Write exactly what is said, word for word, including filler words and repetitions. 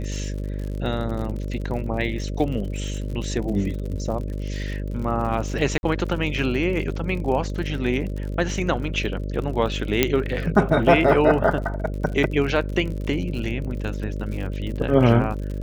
uh, ficam mais comuns no seu ouvido, sabe? Mas é, você comentou também de ler, eu também gosto de ler, mas assim, não, mentira, eu não gosto de ler, eu, é, ler, eu, eu, eu já tentei ler muitas vezes na minha vida, uhum. já